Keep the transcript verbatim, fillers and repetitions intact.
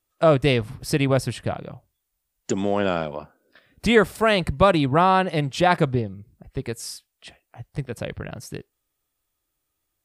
Oh, Dave, city west of Chicago. Des Moines, Iowa. Dear Frank, Buddy, Ron, and Jacobim. I think it's. I think that's how you pronounced it.